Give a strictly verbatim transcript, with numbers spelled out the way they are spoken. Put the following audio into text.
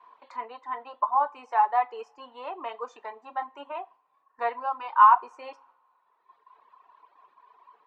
ठंडी ठंडी बहुत ही ज़्यादा टेस्टी ये मैंगो शिकंजी बनती है। गर्मियों में आप इसे